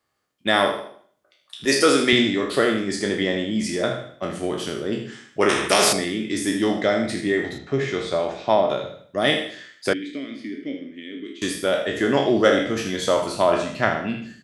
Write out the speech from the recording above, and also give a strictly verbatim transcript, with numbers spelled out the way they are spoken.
Now, this doesn't mean that your training is going to be any easier, unfortunately. What it does mean is that you're going to be able to push yourself harder, right? So you're starting to see the problem here, which is that if you're not already pushing yourself as hard as you can,